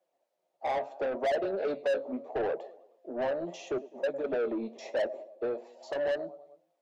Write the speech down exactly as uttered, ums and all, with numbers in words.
After writing a bug report, one should regularly check if someone